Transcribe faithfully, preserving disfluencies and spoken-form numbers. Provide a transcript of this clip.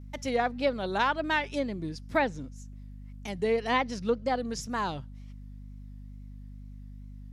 I tell you, I've given a lot of my enemies presents, and, they, and I just looked at them and smiled.